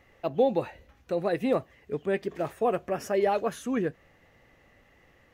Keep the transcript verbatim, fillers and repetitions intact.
A bomba, então vai vir, ó. Eu ponho aqui pra fora pra sair água suja.